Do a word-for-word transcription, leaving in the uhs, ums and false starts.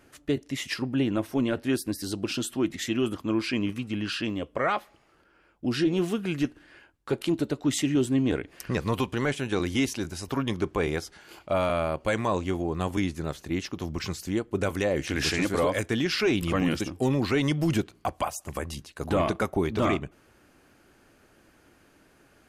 в пять тысяч рублей на фоне ответственности за большинство этих серьезных нарушений в виде лишения прав уже не выглядит каким-то такой серьезной мерой. Нет, но тут, понимаешь, что дело? Если сотрудник ДПС э, поймал его на выезде на встречку, то в большинстве подавляющее лишение прав. Это лишение будет. То есть он уже не будет опасно водить какое-то, да, какое-то да. время.